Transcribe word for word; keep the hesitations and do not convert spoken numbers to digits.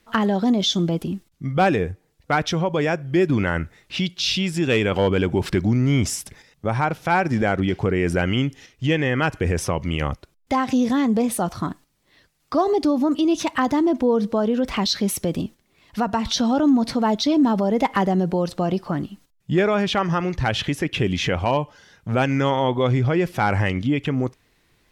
علاقه نشون بدیم. بله، بچه ها باید بدونن هیچ چیزی غیر قابل گفتگو نیست و هر فردی در روی کره زمین یه نعمت به حساب میاد. دقیقاً بهزاد خان. گام دوم اینه که عدم بردباری رو تشخیص بدیم و بچه ها رو متوجه موارد عدم بردباری کنیم. یه راهش هم همون تشخیص کلیشه ها و ناآگاهی های فرهنگیه که مت...